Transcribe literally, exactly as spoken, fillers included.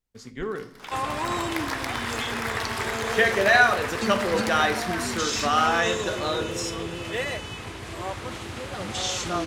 It's a guru. Check it out. It's a couple of guys who survived uns.